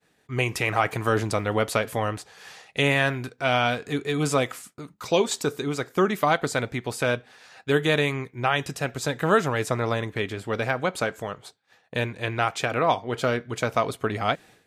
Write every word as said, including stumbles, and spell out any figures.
maintain high conversions on their website forums. And uh, it, it was like f- close to, th- it was like thirty-five percent of people said they're getting nine to ten percent conversion rates on their landing pages where they have website forums and, and not chat at all, which I, which I thought was pretty high.